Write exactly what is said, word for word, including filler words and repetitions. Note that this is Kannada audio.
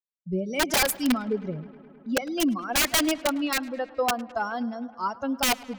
ಬೆಲೆ ಜಾಸ್ತಿ ಮಾಡುದ್ರೆ ಎಲ್ಲಿ ಮಾರಾಟನೇ ಕಮ್ಮಿ ಆಗ್ಬಿಡತ್ತೋ ಅಂತ ನಂಗ್ ಆತಂಕ ಆಗ್ತಿದೆ.